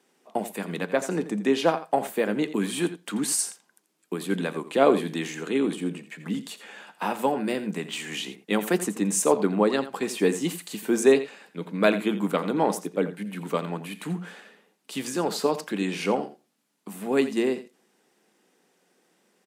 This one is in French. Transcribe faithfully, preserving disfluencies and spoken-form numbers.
enfermé. La personne était déjà enfermée aux yeux de tous, aux yeux de l'avocat, aux yeux des jurés, aux yeux du public, avant même d'être jugée. Et en fait, c'était une sorte de moyen persuasif qui faisait, donc malgré le gouvernement, ce n'était pas le but du gouvernement du tout, qui faisait en sorte que les gens voyaient